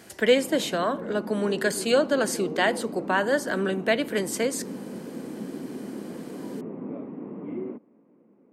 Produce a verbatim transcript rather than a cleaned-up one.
Després d'això, la comunicació de les ciutats ocupades amb l'Imperi francès